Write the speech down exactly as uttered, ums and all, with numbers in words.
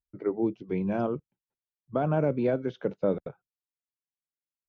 rebuig veïnal va anar aviat descartada.